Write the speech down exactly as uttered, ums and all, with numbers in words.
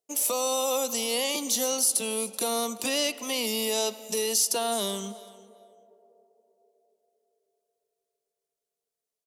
For the angels to come pick me up this time.